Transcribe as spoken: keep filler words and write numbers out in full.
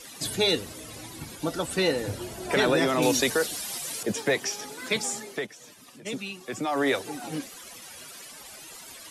It's fair. मतलब fair. Can fair I let you in a little secret? It's fixed. Fixed? Fixed. It's, Maybe. It's not real.